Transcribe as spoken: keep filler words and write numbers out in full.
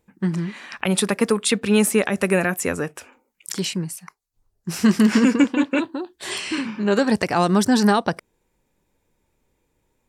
Uh-huh. A niečo takéto určite prinesie aj tá generácia Z. Tešíme sa. No dobre, tak ale možno, že naopak.